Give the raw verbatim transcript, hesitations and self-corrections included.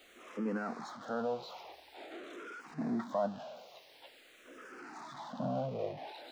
hanging out with some turtles. It'll be fun. Oh yeah.